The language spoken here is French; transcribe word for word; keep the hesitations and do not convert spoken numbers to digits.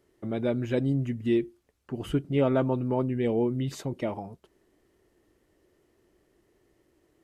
Madame Jeanine Dubié, pour soutenir l'amendement numéro mille cent quarante.